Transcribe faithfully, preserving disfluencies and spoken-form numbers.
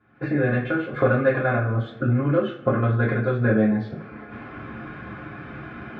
y derechos fueron declarados nulos por los decretos de Beneš.